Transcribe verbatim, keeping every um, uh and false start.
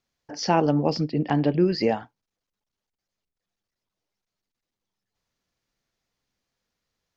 Salem wasn't in Andalusia.